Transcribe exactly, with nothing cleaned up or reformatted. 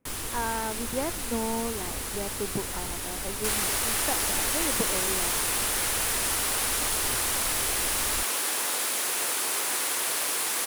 Uh, we didn't know like where to book our hotel. As in, we thought that when we book early, right?